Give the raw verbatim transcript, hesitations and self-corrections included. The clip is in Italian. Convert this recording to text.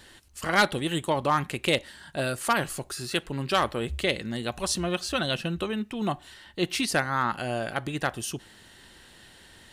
Fra l'altro vi ricordo anche che eh, Firefox si è pronunciato e che nella prossima versione, la centoventuno, eh, ci sarà eh, abilitato il supporto